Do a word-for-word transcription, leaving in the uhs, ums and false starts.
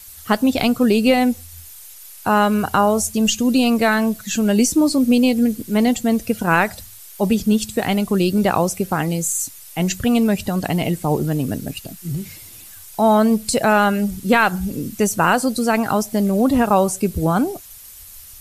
hat mich ein Kollege ähm, aus dem Studiengang Journalismus und Medienmanagement gefragt, ob ich nicht für einen Kollegen, der ausgefallen ist, einspringen möchte und eine L V übernehmen möchte. Mhm. Und ähm, ja, das war sozusagen aus der Not heraus geboren.